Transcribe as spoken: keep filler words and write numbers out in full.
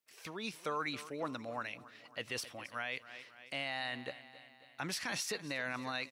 three thirty, four in the morning at this point, right? And I'm just kind of sitting there and I'm like,